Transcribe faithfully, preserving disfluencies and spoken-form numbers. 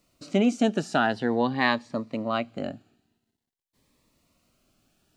Any synthesizer will have something like this.